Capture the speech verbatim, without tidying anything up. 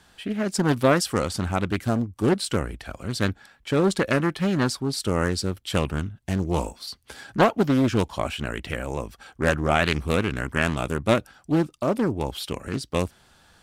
She had some advice for us on how to become good storytellers and chose to entertain us with stories of children and wolves. Not with the usual cautionary tale of Red Riding Hood and her grandmother, but with other wolf stories, both